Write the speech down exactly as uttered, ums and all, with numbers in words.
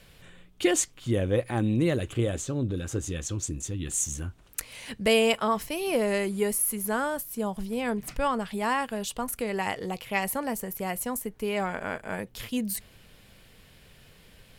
Qu'est-ce qui avait amené à la création de l'association Cynthia il y a six ans? Bien, en fait, euh, il y a six ans, si on revient un petit peu en arrière, euh, je pense que la, la création de l'association, c'était un, un, un cri du